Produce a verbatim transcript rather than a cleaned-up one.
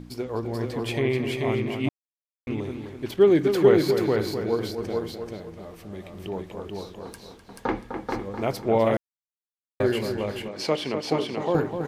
that are going to change unevenly. It's really the twist that is the worst thing for making door parts. So that's why selection is such an important part.